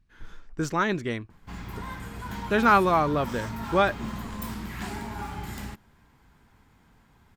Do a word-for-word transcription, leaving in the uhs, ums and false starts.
This Lions game, there's not a lot of love there. But